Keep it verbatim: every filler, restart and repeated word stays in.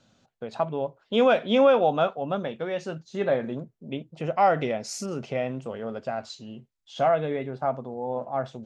对，差不多，因为因为我们我们每个月是积累零零就是二点四天左右的假期，十二个月就差不多二十五